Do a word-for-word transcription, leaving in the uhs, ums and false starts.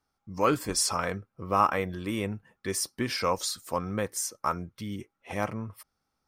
Wolfisheim war ein Lehen des Bischofs von Metz an die Herren